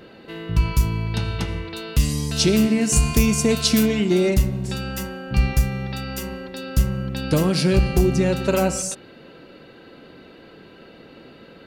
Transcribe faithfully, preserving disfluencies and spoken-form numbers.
Через тысячу лет тоже будет рас.